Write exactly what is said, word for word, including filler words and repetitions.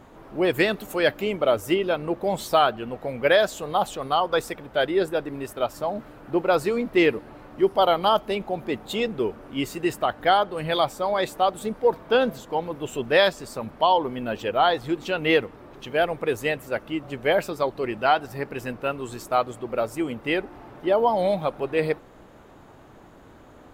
O evento foi aqui em Brasília, no CONSAD, no Congresso Nacional das Secretarias de Administração do Brasil inteiro. E o Paraná tem competido e se destacado em relação a estados importantes como o do Sudeste, São Paulo, Minas Gerais, Rio de Janeiro. Tiveram presentes aqui diversas autoridades representando os estados do Brasil inteiro e é uma honra poder representar